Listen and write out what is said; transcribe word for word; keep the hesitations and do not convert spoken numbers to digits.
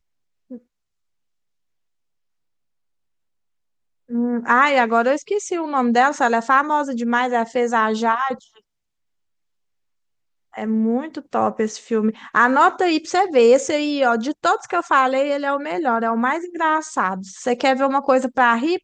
Hum, ai, agora eu esqueci o nome dela, só ela é famosa demais, ela fez a Jade, é muito top esse filme. Anota aí pra você ver, esse aí, ó, de todos que eu falei, ele é o melhor, é o mais engraçado. Se você quer ver uma coisa pra rir,